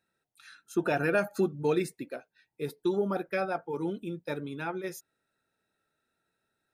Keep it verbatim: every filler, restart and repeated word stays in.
Su carrera futbolística estuvo marcada por un interminables